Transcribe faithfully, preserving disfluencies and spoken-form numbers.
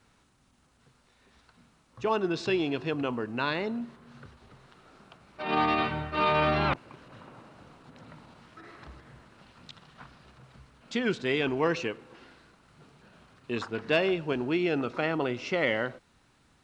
Join in the singing of hymn number nine. Tuesday in worship is the day when we in the family share